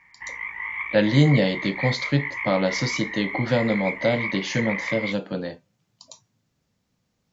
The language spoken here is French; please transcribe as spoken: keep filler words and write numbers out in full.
La ligne a été construite par la Société gouvernementale des chemins de fer japonais.